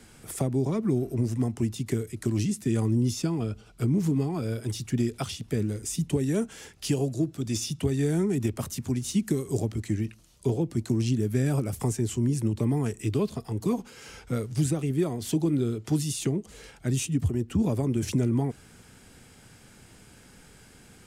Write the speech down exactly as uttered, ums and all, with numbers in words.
favorable au, au mouvement politique écologiste et en initiant euh, un mouvement euh, intitulé Archipel Citoyen qui regroupe des citoyens et des partis politiques, Europe Écologie, Europe Écologie Les Verts, la France Insoumise notamment et, et d'autres encore. Euh, vous arrivez en seconde position à l'issue du premier tour avant de finalement